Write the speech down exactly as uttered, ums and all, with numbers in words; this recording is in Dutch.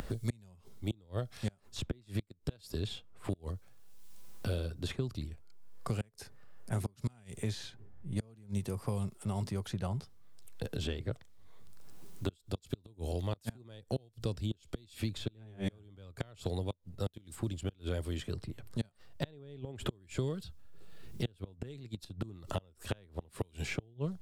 minor, minor ja. specifieke test is voor uh, de schildklier. Correct. En volgens mij is jodium niet ook gewoon een antioxidant? Uh, zeker. Dus dat speelt ook een rol. Maar het ja. viel mij op dat hier specifiek selenium en ja, ja, ja. jodium bij elkaar stonden. Wat natuurlijk voedingsmiddelen zijn voor je schildklier. Ja. Anyway, long story short. Er is wel degelijk iets te doen aan het krijgen van een frozen shoulder.